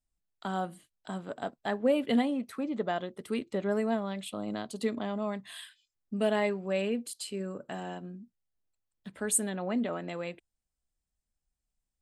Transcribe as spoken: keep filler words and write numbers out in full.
of of uh, I waved, and I tweeted about it. The tweet did really well, actually, not to toot my own horn, but I waved to um, a person in a window, and they waved